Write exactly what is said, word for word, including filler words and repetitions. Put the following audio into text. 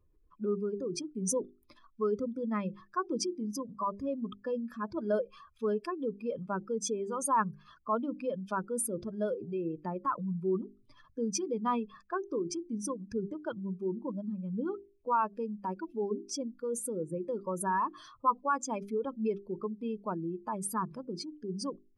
đối với tổ chức tín dụng. Với thông tư này, các tổ chức tín dụng có thêm một kênh khá thuận lợi với các điều kiện và cơ chế rõ ràng, có điều kiện và cơ sở thuận lợi để tái tạo nguồn vốn. Từ trước đến nay, các tổ chức tín dụng thường tiếp cận nguồn vốn của Ngân hàng Nhà nước qua kênh tái cấp vốn trên cơ sở giấy tờ có giá hoặc qua trái phiếu đặc biệt của công ty quản lý tài sản các tổ chức tín dụng.